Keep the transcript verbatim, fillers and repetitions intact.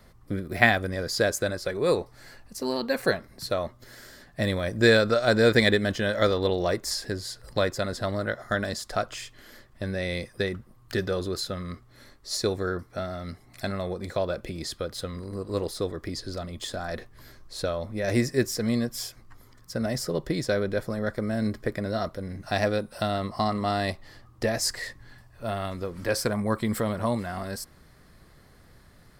we have in the other sets, then it's like, whoa, it's a little different. So anyway, the the, uh, the other thing I didn't mention are the little lights. His lights on his helmet are, are a nice touch, and they they did those with some silver, um, I don't know what you call that piece, but some little silver pieces on each side. So yeah, he's it's I mean it's it's a nice little piece. I would definitely recommend picking it up, and I have it um, on my desk, um, the desk that I'm working from at home now. And it's